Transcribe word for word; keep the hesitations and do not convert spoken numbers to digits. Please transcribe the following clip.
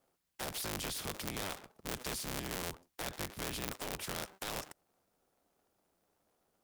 Epson just hooked me up with this new Epic Vision Ultra L